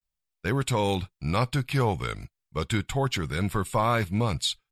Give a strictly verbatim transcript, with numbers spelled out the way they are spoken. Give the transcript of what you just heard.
They were told not to kill them, but to torture them for five months